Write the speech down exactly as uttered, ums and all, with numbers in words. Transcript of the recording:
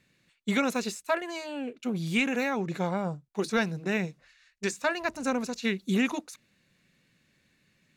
이거는 사실 스탈린을 좀 이해를 해야 우리가 볼 수가 있는데 이제 스탈린 같은 사람은 사실 일국